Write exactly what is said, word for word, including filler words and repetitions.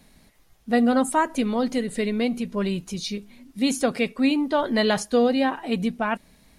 Vengono fatti molti riferimenti politici, visto che Quinto nella storia è di parte